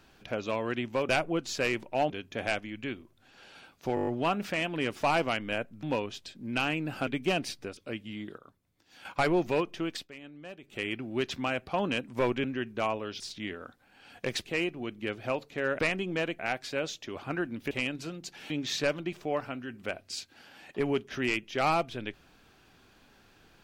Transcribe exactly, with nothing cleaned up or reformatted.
has already voted. That would save all to have you do. For one family of five I met, most nine hundred against this a year. I will vote to expand Medicaid, which my opponent voted one hundred dollars this year. Medicaid would give health care, expanding medical access to one hundred fifty Kansans, seven thousand four hundred vets. It would create jobs and